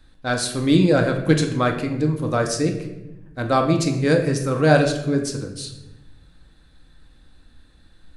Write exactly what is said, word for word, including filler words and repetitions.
As for me, I have quitted my kingdom for thy sake, and our meeting here is the rarest coincidence.